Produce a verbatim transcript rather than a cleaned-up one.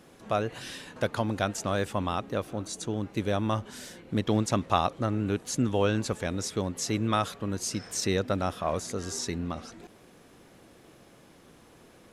Da kommen ganz neue Formate auf uns zu und die werden wir mit unseren Partnern nutzen wollen, sofern es für uns Sinn macht. Und es sieht sehr danach aus, dass es Sinn macht.